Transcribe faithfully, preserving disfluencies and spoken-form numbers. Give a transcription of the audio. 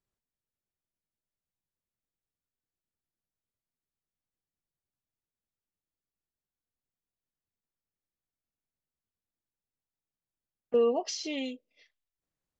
그 혹시